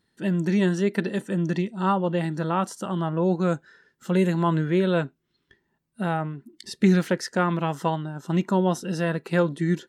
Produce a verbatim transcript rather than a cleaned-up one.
F M drie en zeker de F M drie A, wat eigenlijk de laatste analoge, volledig manuele um, spiegelreflexcamera van, uh, van Nikon was, is eigenlijk heel duur.